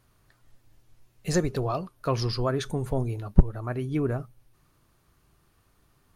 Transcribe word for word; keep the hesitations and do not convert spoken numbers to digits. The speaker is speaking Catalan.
És habitual que els usuaris confonguin el programari lliure